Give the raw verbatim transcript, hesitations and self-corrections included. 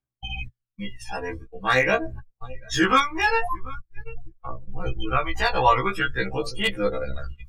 にされる。お前がね、自分がね、自分がね、お前恨みちゃんの悪口言ってんのこっち聞いてたからやな。